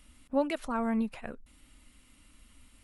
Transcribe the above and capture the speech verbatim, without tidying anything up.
Won't get flour on your coat.